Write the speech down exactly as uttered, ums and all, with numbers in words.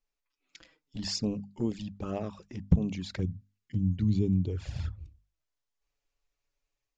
Ils sont ovipares et pondent jusqu'à une douzaine d'œufs.